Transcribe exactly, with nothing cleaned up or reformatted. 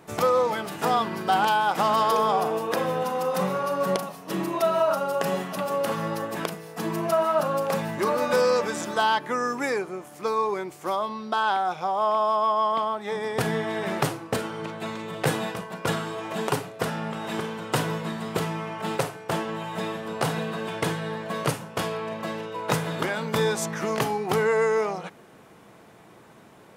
flowing from my heart. Your love is like a river flowing from my heart, yeah. When this cruel